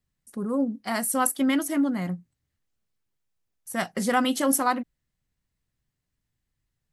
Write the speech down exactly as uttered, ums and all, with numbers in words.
por um, é, são as que menos remuneram. Sa- Geralmente é um salário